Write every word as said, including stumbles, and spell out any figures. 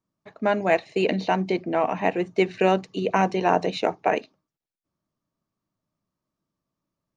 ac manwerthu yn Llandudno oherwydd difrod i adeiladau siopau.